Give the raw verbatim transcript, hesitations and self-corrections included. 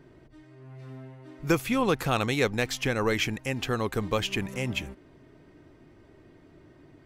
The fuel economy of next-generation internal combustion engine